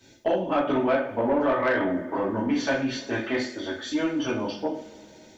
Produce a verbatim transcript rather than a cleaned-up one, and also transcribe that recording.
Hom ha trobat valor arreu, però només s'ha vist aquestes accions en els pocs